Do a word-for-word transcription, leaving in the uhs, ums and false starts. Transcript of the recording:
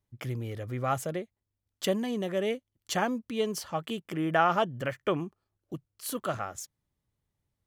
अग्रिमे रविवासरे चेन्नैनगरे चाम्पियन्स् हाकीक्रीडाः द्रष्टुम् उत्सुकः अस्मि।